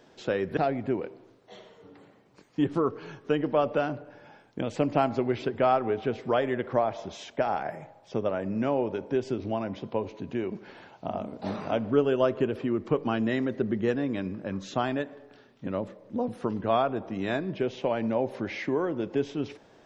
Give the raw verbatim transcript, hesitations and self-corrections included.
say, "This is how you do it." You ever think about that? You know, sometimes I wish that God would just write it across the sky so that I know that this is what I'm supposed to do. Uh, I'd really like it if you would put my name at the beginning and, and sign it, you know, love from God at the end, just so I know for sure that this is